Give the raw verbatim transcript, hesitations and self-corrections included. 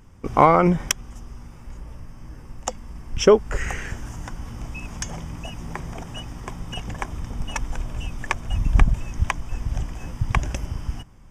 On, choke,